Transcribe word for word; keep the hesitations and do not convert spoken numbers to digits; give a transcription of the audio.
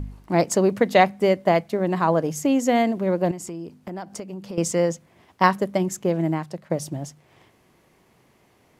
right? So we projected that during the holiday season, we were going to see an uptick in cases after Thanksgiving and after Christmas.